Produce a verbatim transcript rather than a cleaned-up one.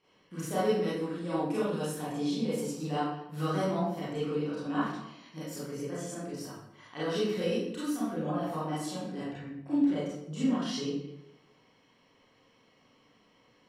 Vous savez que mettre vos clients au cœur de votre stratégie, c'est ce qui va vraiment faire décoller votre marque, sauf que c'est pas si simple que ça. Alors j'ai créé tout simplement la formation la plus complète du marché